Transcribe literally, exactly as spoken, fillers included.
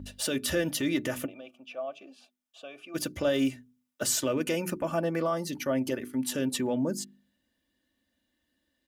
So turn two, you're definitely making charges. So if you were to play a slower game for behind enemy lines and try and get it from turn two onwards,